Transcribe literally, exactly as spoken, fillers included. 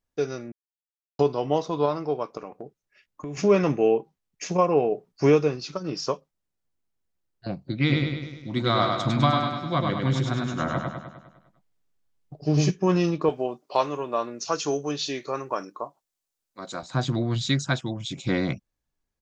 때는 더 넘어서도 하는 것 같더라고. 그 후에는 뭐 추가로 부여된 시간이 있어? 어, 그게 우리가 전반 후반 몇 번씩 하는 줄 알아? 구십 분이니까 뭐 반으로 나는 사십오 분씩 하는 거 아닐까? 맞아. 사십오 분씩, 사십오 분씩 해.